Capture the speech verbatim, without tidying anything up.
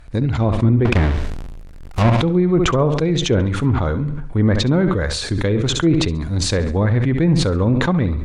Then Halfman began. After we were twelve days' journey from home, we met an ogress who gave us greeting and said, "Why have you been so long coming?